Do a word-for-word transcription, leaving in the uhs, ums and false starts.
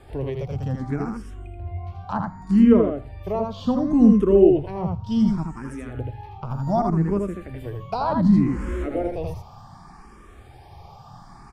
Aproveita que aqui é de graça. Aqui, ó. Traction Control. Aqui, rapaziada. Agora o negócio fica de verdade. Agora tá...